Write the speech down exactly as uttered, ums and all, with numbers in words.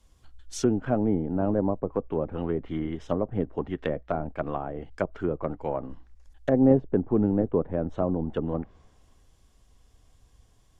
ซึ่งครั้งนี้นางได้มาปรากฏตัวทางเวทีสําหรับเหตุผลที่แตกต่างกันหลายกับเทื่อก่อนๆแอกเนสเป็นผู้หนึ่งในตัวแทนสาวหนุ่มจํานวน